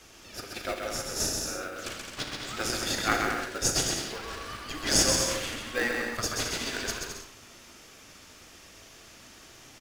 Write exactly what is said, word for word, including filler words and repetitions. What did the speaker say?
Ich glaube, das ist, äh, das ist nicht gerade das Team. Ubisoft, Play, was weiß ich nicht alles.